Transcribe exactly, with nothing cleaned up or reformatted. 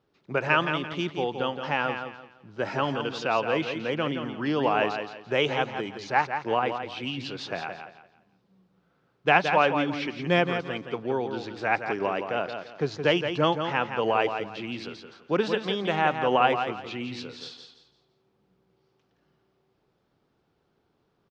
But how many people don't have the helmet of salvation? They don't even realize they have the exact life Jesus had. That's why we should never think the world is exactly like us, because they don't have the life of Jesus. What does it mean to have the life of Jesus?